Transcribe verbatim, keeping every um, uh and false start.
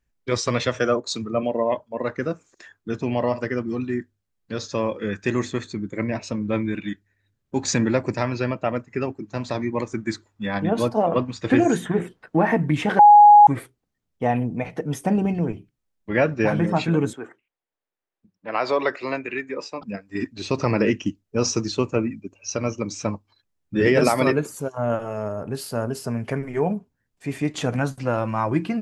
يا اسطى انا شافعي ده اقسم بالله مره مره كده لقيته مره واحده كده بيقول لي يا اسطى آه، تايلور سويفت بتغني احسن من لانا ديل ري. اقسم بالله كنت عامل زي ما انت عملت كده، وكنت همسح بيه بلاط الديسكو، يعني يا الواد اسطى الواد تيلور مستفز. سويفت واحد بيشغل سويفت، يعني محت... مستني منه ايه؟ بجد واحد يعني بيسمع مش، تيلور سويفت. انا عايز اقول لك لانا ديل ري دي اصلا يعني دي, دي صوتها ملائكي يا اسطى، دي صوتها دي بتحسها نازله من السما. دي هي يا اللي اسطى عملت. لسه لسه لسه من كام يوم في فيتشر نازله مع ويكند،